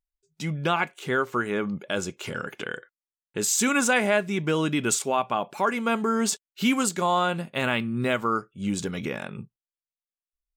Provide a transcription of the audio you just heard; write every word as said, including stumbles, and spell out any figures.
do not care for him as a character. As soon as I had the ability to swap out party members, he was gone and I never used him again.